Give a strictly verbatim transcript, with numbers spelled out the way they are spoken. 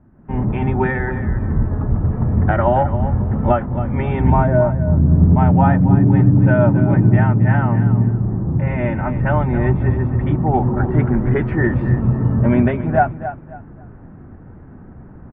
anywhere at all. Like, like me and my uh, my wife, we went uh, we went downtown, and I'm telling you, it's just people are taking pictures. I mean, they could have